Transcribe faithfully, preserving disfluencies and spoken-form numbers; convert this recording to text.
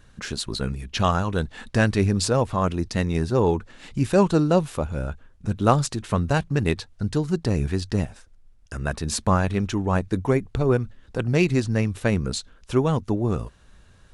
Beatrice was only a child, and Dante himself hardly ten years old, he felt a love for her that lasted from that minute until the day of his death, and that inspired him to write the great poem that made his name famous throughout the world.